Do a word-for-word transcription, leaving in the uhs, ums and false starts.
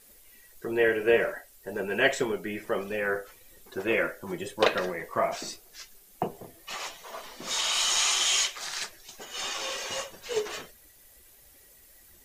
from there to there. And then the next one would be from there to there. And we just work our way across.